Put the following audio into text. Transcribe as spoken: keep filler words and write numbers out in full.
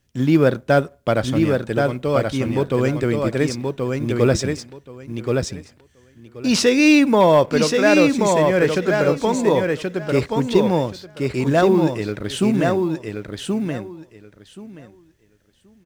Libertad para soñar. Libertad te lo contó aquí soñar. En Voto veinte veintitrés, en Voto Nicolás Nicolás Y seguimos, pero y claro, seguimos, sí, señores, pero yo, claro, te propongo, sí, señores, yo te propongo que escuchemos, que escuchemos el, audio, el resumen, el, el resumen, el resumen.